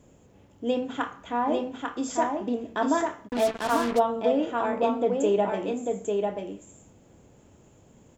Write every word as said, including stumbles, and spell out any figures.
Lim Hak Tai, Lim Hak Ishak bin Ahmad, and Han Guangwei are in the database.